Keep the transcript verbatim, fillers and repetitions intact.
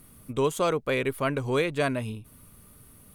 ਦੋ ਸੌ ਰੁਪਏ, ਰਿਫੰਡ ਹੋਏ ਜਾਂ ਨਹੀਂ?